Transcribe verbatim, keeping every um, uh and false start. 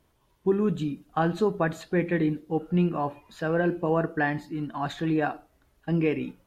Puluj also participated in opening of several power plants in Austria-Hungary.